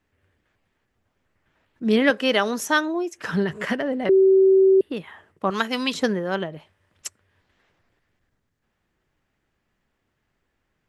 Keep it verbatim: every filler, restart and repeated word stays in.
Mirá lo que era, un sándwich con la cara de la por más de un millón de dólares.